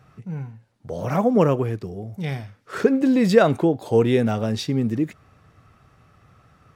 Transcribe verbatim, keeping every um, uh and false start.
음. 뭐라고 뭐라고 해도 예. 흔들리지 않고 거리에 나간 시민들이